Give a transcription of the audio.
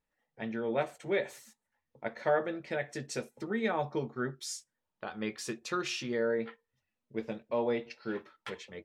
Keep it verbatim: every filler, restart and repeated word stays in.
and you're left with a carbon connected to three alkyl groups. That makes it tertiary, with an O H group, which makes